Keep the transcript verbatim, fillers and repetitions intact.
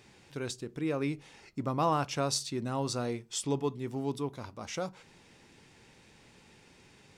ktoré ste prijali, iba malá časť je naozaj slobodne v úvodzovkách vaša.